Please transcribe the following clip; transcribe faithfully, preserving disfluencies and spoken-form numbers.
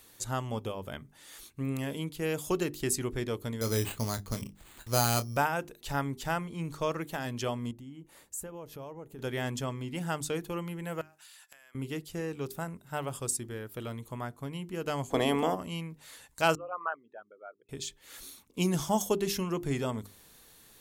هم مداوم. اینکه خودت کسی رو پیدا کنی و بهش کمک کنی و بعد کم کم این کار رو که انجام میدی، سه بار چهار بار که داری انجام میدی، همسایه تو رو میبینه و میگه که لطفاً هر وقت خواستی به فلانی کمک کنی بیا دم خونه ما، این غذا رو من میدم ببر بکش. اینها خودشون رو پیدا میکنن.